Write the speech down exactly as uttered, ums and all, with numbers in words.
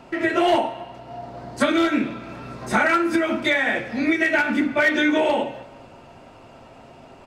때도 저는 자랑스럽게 국민의당 깃발 들고